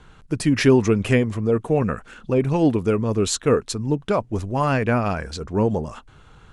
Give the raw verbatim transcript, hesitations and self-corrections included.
The two children came from their corner, laid hold of their mother's skirts, and looked up with wide eyes at Romola.